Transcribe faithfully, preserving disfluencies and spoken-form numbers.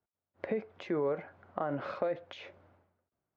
Pictiúr an choit